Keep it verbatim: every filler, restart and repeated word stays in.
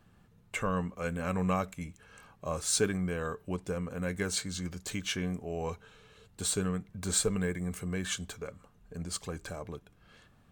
term an Anunnaki uh, sitting there with them, and I guess he's either teaching or dissemin- disseminating information to them in this clay tablet.